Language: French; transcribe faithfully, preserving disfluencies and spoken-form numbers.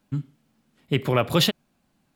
Et pour la prochaine